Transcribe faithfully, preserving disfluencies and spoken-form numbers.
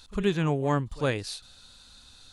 Put it in a warm place.